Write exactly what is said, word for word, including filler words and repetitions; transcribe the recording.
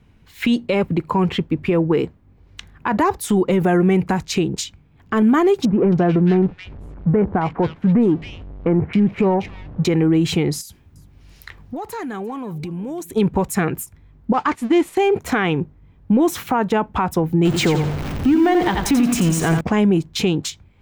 fit help the country prepare well, adapt to environmental change, and manage the environment better for today and future generations. Water na one of the most important, but at the same time, most fragile part of nature. Human activities and climate change